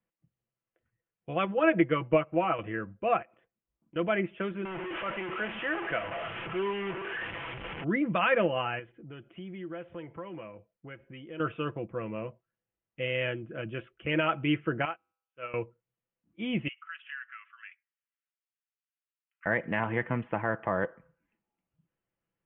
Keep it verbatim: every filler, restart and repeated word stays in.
Well, I wanted to go buck wild here, but nobody's chosen fucking Chris Jericho, who revitalized the T V wrestling promo with the Inner Circle promo and uh, just cannot be forgotten. So, easy Chris Jericho for me. All right, now here comes the hard part.